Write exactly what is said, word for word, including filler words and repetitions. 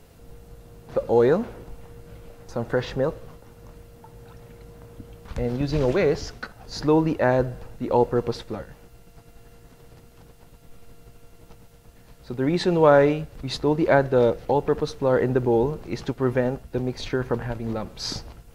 the oil, some fresh milk, and using a whisk, slowly add the all-purpose flour. So the reason why we slowly add the all-purpose flour in the bowl is to prevent the mixture from having lumps.